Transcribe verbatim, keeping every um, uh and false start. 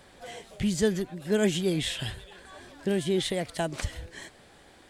Widzę groźniejsze, groźniejsze jak tamte.